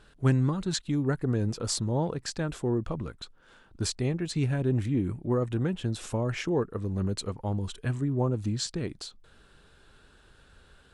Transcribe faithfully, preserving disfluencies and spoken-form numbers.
When Montesquieu recommends a small extent for republics, the standards he had in view were of dimensions far short of the limits of almost every one of these states.